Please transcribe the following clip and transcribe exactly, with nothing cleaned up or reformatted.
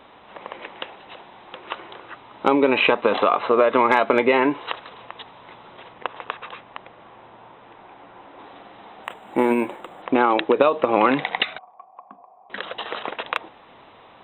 I'm going to shut this off so that won't happen again. And now, without the horn,